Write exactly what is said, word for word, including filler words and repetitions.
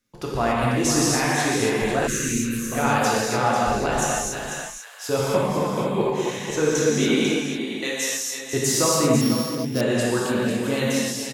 multiply, and this is actually a blessing from God, so God blesses. So, so to me, it's it's something that is working against